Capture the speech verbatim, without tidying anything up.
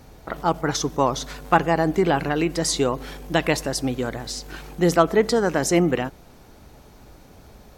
el pressupost per garantir la realització d'aquestes millores. Des del tretze de desembre